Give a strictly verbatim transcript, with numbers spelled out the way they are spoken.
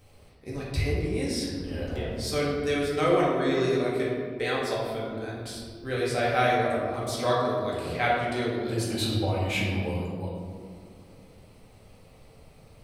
In like ten years. Yeah. yeah. So there was no one really that I could bounce off and, and really say, hey, like, I'm struggling. Like, how do you deal with this? This is why you should work.